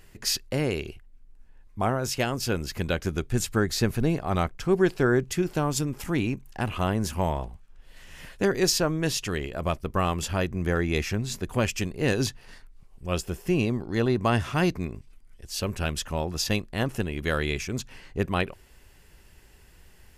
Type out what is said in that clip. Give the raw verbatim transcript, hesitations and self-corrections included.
six A. Maras Janssens conducted the Pittsburgh Symphony on October third, two thousand three at Heinz Hall. There is some mystery about the Brahms Haydn variations. The question is, was the theme really by Haydn? It's sometimes called the Saint Anthony variations. It might